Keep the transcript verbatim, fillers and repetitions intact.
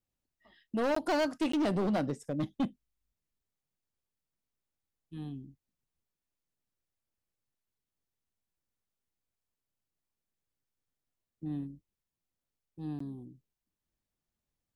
脳科学的にはどうなんですかね。うん。うん。うん。